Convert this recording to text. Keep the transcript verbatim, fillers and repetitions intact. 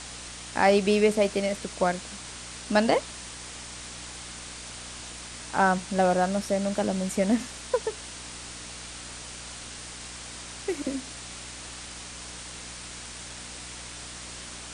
Ahí vives, ahí tienes tu cuarto. ¿Mande? Ah, la verdad no sé, nunca lo mencionas.